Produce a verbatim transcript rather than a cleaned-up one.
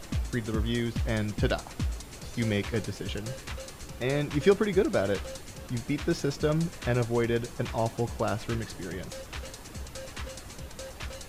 read the reviews, and ta-da, you make a decision. And you feel pretty good about it. You beat the system and avoided an awful classroom experience.